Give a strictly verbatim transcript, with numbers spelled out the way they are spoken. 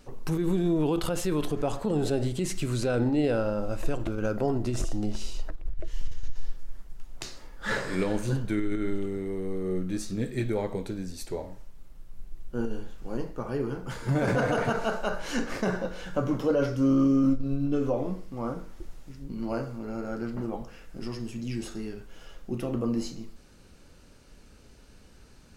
Pouvez-vous nous retracer votre parcours et nous indiquer ce qui vous a amené à, à faire de la bande dessinée? L'envie de dessiner et de raconter des histoires. Euh, ouais, pareil, ouais. À peu près l'âge de neuf ans, ouais. Ouais, voilà, l'âge de neuf ans. Un jour, je me suis dit, je serais auteur de bande dessinée.